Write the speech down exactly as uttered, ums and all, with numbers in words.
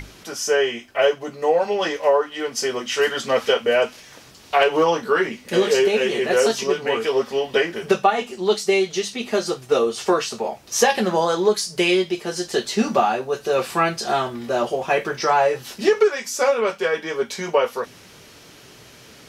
to say, I would normally argue and say, like, Schrader's not that bad. I will agree. It looks it, dated. It, it That's such a good make word. It look a little dated. The bike looks dated just because of those, first of all. Second of all, it looks dated because it's a two by with the front, um, the whole hyperdrive. You've been excited about the idea of a two by front.